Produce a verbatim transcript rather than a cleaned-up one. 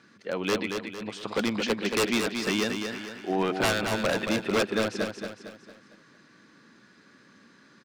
اولادك مستقرين بشكل كافي نفسيا، وفعلا هم قادرين في الوقت ده مثلا